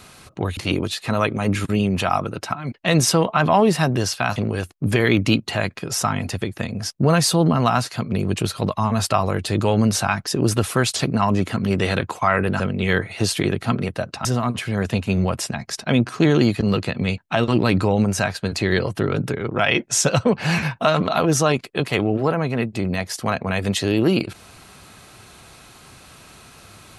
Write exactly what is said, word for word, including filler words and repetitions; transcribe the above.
working at, which is kind of like my dream job at the time. And so I've always had this fascination with very deep tech scientific things. When I sold my last company, which was called Honest Dollar, to Goldman Sachs, it was the first technology company they had acquired in a seven-year history of the company at that time. As an entrepreneur thinking, what's next? I mean, clearly you can look at me. I look like Goldman Sachs material through and through, right? So um, I was like, okay, well, what am I going to do next when I, when I eventually leave?